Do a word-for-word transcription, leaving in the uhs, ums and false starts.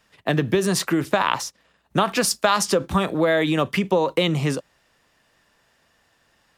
And the business grew fast. Not just fast to a point where, you know, people in his